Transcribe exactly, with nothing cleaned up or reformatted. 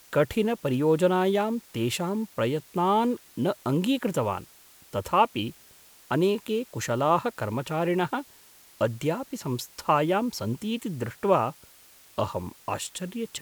कठिनपरियोजनायां तेषां प्रयत्नान् न अङ्गीकृतवान्, तथापि अनेके कुशलाः कर्मचारिणः अद्यापि संस्थायां सन्तीति दृष्ट्वा अहम् आश्चर्यचकितः।